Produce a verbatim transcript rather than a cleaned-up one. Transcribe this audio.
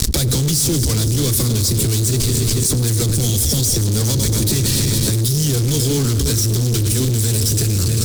pas qu'ambitieux pour la bio afin de sécuriser son développement en France et en Europe. Écoutez, Guy Moreau, le président de Bio Nouvelle-Aquitaine.